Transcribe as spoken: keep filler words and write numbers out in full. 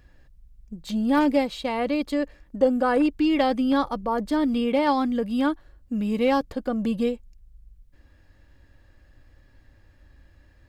जि'यां गै शैह्‌रे च दंगाई भीड़ा दियां अबाजां नेड़ै औन लगियां, मेरे हत्थ कंबी गे।